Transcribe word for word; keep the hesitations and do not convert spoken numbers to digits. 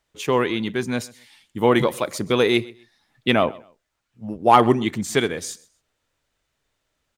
maturity in your business. You've already got flexibility. You know, why wouldn't you consider this?